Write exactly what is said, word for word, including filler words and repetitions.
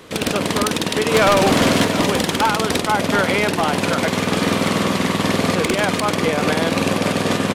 This is the first video with Tyler's tractor and my tractor. So yeah, fuck yeah, man.